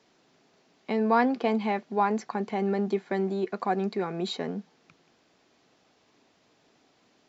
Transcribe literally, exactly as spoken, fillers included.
and one can have one's contentment differently according to your mission